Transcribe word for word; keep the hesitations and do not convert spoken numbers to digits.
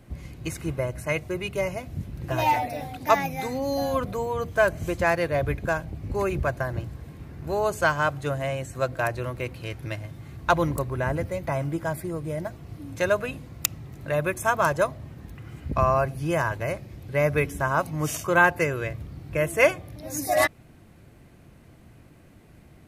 इसकी back side पे भी क्या है, गाजर। अब दूर दूर तक बेचारे रैबिट का कोई पता नहीं, वो साहब जो हैं इस वक्त गाजरों के खेत में हैं। अब उनको बुला लेते हैं, टाइम भी काफी हो गया है ना। चलो भाई रैबिट साहब आ जाओ। और ये आ गए रैबिट साहब मुस्कुराते हुए। कैसे?